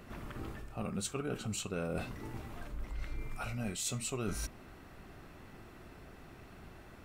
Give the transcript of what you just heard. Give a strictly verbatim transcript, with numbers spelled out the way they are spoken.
Hold on, there's got to be like some sort of, I don't know, some sort of